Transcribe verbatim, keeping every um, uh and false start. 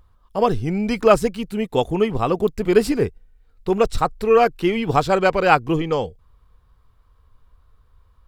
আমার হিন্দি ক্লাসে কি তুমি কখনোই ভালো করতে পেরেছিলে? তোমরা ছাত্ররা কেউই ভাষার ব্যাপারে আগ্রহী নও।